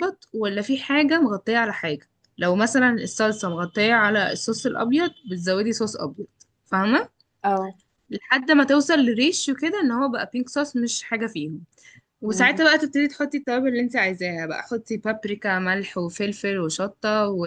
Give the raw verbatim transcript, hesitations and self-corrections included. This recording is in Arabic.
ملخبط ولا في حاجة مغطية على حاجة. لو مثلا الصلصة مغطية على الصوص الأبيض بتزودي صوص أبيض، فاهمة؟ اه. لحد ما توصل لريشيو كده ان هو بقى بينك صوص مش حاجة فيهم. مم. وساعتها بقى تبتدي تحطي التوابل اللي انت عايزاها بقى، حطي بابريكا، ملح وفلفل وشطة